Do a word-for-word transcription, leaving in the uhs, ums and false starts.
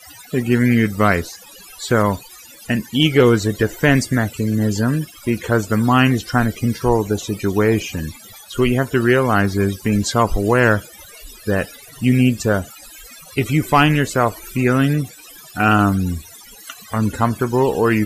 They're giving you advice. So, an ego is a defense mechanism because the mind is trying to control the situation. So what you have to realize is, being self-aware, that you need to, if you find yourself feeling um, uncomfortable, or you